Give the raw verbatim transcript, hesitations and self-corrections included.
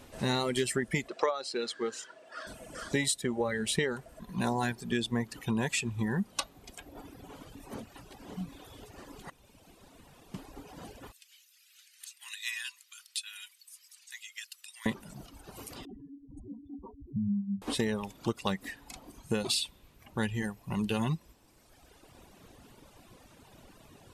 Now just repeat the process with these two wires here. Now all I have to do is make the connection here. See, it'll look like this right here when I'm done.